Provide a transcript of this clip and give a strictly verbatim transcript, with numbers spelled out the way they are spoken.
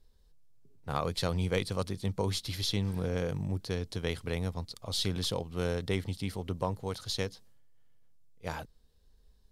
Nou, ik zou niet weten wat dit in positieve zin uh, moet uh, teweeg brengen. Want als Sillissen op de, definitief op de bank wordt gezet... ja,